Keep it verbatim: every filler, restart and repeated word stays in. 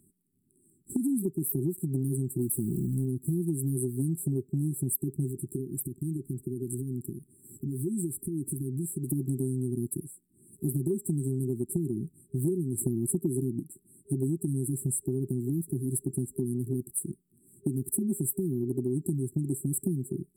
Chodząc do podstawówki gimnazjum Feliciana, każdy z nas w większym lub mniejszym stopniu wyczytał ostatniego piątego dzwonka, aby wyjść ze szkoły przez najbliższe dwa dni do niej nie wracać. A z nadejściem niedzielnego wieczoru wiele myślało, co tu zrobić, żeby jutro nie zasiąść z powrotem w łaskach i rozpocząć kolejnych lekcji. Jednak co by się stało, gdyby weekend już nigdy się nie skończył?